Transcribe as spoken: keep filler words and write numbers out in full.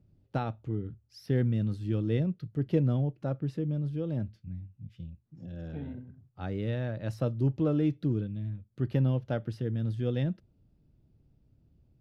por ser menos violento, por que não optar por ser menos violento, né? Enfim, é, aí é essa dupla leitura, né? Por que não optar por ser menos violento?